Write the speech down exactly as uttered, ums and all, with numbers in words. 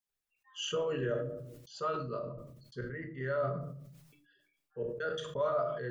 soia, salda, zerrikia, poteatzkoa